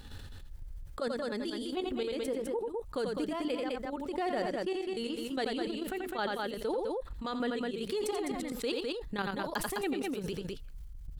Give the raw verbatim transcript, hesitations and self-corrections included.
కొంతమంది ఈవెంట్ మేనేజర్లు కొద్దిగా లేదా పూర్తిగా రద్దు డీల్స్ మరియు రీఫండ్ పాలసీలతో మమ్మల్ని ఇరికించాలని చూస్తే నాకు అసహ్యమేస్తుంది.